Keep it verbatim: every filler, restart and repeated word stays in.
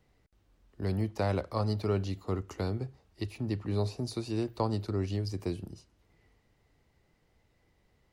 Le Nuttall Ornithological Club est une des plus anciennes sociétés d'ornithologie aux États-Unis.